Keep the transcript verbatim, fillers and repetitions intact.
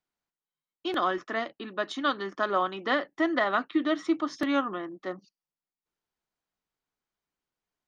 Inoltre, il bacino del talonide tendeva a chiudersi posteriormente.